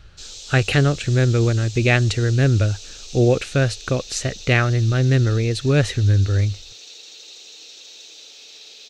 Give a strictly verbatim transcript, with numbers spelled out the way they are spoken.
I cannot remember when I began to remember, or what first got set down in my memory as worth remembering.